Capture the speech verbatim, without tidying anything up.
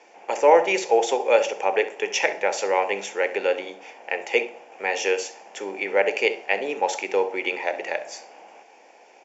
Authorities also urge the public to check their surroundings regularly and take measures to eradicate any mosquito breeding habitats.